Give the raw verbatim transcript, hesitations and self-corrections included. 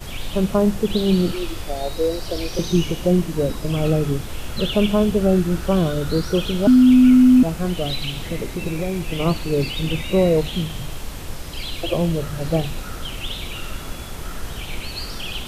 Sometimes sitting in the easy chair, doing some of the piece of dainty work for my lady, or sometimes arranging flowers or sort of their handwriting so that she could arrange them afterwards and destroy or keep, and onward to her death.